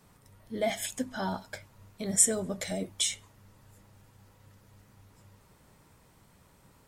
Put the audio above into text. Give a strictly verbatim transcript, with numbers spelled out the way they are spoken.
Left the park in a silver coach.